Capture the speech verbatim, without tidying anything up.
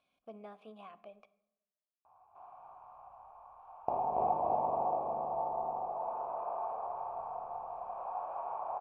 but nothing happened.